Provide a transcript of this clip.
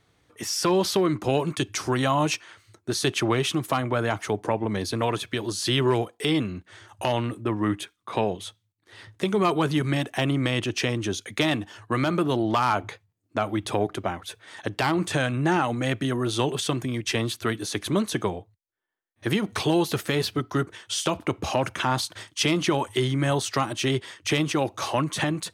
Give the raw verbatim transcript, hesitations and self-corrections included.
It's so, so important to triage the situation and find where the actual problem is in order to be able to zero in on the root cause. Think about whether you've made any major changes. Again, remember the lag that we talked about. A downturn now may be a result of something you changed three to six months ago. If you've closed a Facebook group, stopped a podcast, changed your email strategy, changed your content,